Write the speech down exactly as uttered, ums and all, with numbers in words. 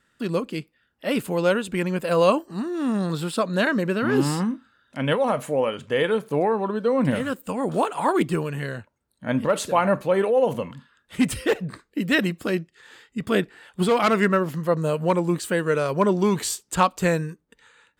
Loki. Hey, four letters beginning with L O. Mm, is there something there? Maybe there is. Mm-hmm. And they will have four letters. Data, Thor. What are we doing here? Data, Thor. What are we doing here? And Brett Spiner played all of them. He did. He did. He played. He played. So I don't know if you remember from, from the one of Luke's favorite, uh, one of Luke's top ten